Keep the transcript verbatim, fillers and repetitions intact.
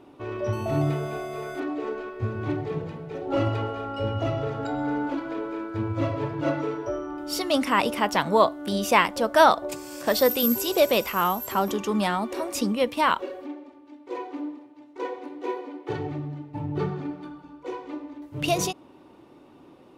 市民卡一卡掌握，逼一下就够。可设定基北北桃、桃竹竹苗通勤月票。偏心。